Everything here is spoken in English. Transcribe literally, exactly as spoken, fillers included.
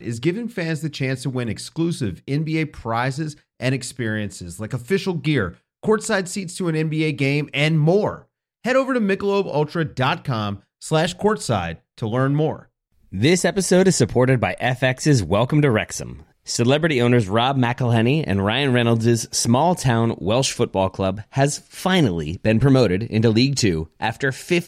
is giving fans the chance to win exclusive N B A prizes and experiences like official gear, courtside seats to an N B A game, and more. Head over to MichelobUltra.com slash courtside to learn more. This episode is supported by F X's Welcome to Wrexham. Celebrity owners Rob McElhenney and Ryan Reynolds' small-town Welsh football club has finally been promoted into League Two after fifty